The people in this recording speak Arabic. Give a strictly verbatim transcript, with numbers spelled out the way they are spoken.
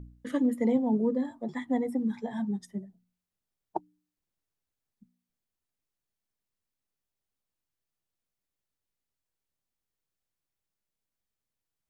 الصفة المثالية موجودة ولا احنا لازم نخلقها بنفسنا؟